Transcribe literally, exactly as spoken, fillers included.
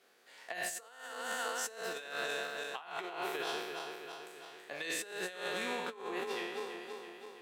And Simon said to them, I'm going fishing. And they said to him, we will go with you.